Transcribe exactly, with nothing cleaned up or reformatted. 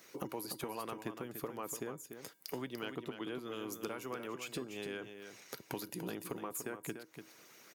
a pozisťovala nám tieto informácie. Uvidíme, ako to bude. Zdražovanie určite nie je pozitívna informácia, keď